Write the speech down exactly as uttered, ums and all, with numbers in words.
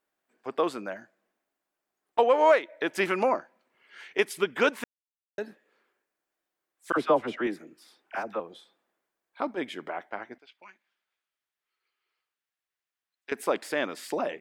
Put those in there. Oh, wait, wait, wait. It's even more. It's the good thing for selfish reasons. Add those. How big's your backpack at this point? It's like Santa's sleigh.